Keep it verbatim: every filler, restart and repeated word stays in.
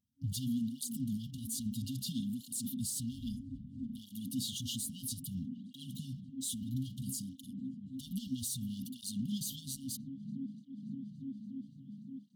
девяносто два процента детей, выходцев из Сомали. В две тысячи шестнадцатом только сорок два процента. Тогда массовые отказы были связаны с